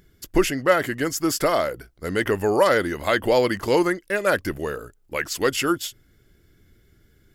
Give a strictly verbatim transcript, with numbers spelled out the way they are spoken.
Pushing back against this tide, they make a variety of high-quality clothing and activewear, like sweatshirts,